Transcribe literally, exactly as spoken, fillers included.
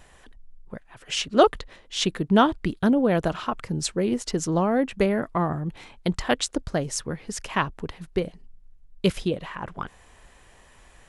Wherever she looked, she could not be unaware that Hopkins raised his large bare arm and touched the place where his cap would have been, if he had had one.